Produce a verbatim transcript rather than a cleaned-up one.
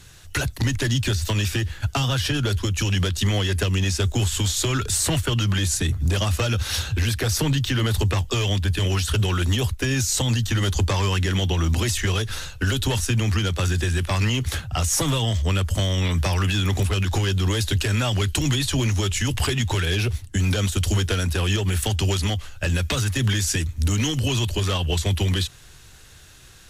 plaque métallique s'est en effet arrachée de la toiture du bâtiment et a terminé sa course au sol sans faire de blessés. Des rafales jusqu'à cent dix kilomètres par heure ont été enregistrées dans le Niortais, cent dix kilomètres par heure également dans le Bressuirais. Le Thouarçais non plus n'a pas été épargné. À Saint-Varan, on apprend par le biais de nos confrères du Courrier de l'Ouest qu'un arbre est tombé sur une voiture près du collège. Une dame se trouvait à l'intérieur, mais fort heureusement, elle n'a pas été blessée. De nombreux autres arbres sont tombés